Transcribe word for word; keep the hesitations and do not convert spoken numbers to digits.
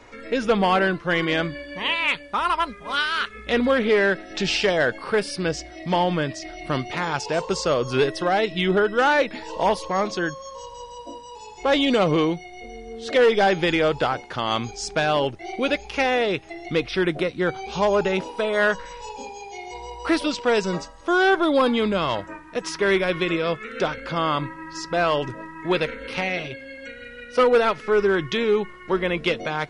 is the Modern Premium. And we're here to share Christmas moments from past episodes. That's right, you heard right. All sponsored by you-know-who. Scary Guy Video dot com, spelled with a K. Make sure to get your holiday fare Christmas presents for everyone you know at Scary Guy Video dot com, spelled with a K. So without further ado, we're going to get back